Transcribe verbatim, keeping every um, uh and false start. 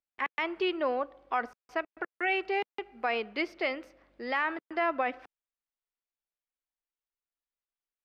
antinodes are separated by a distance lambda by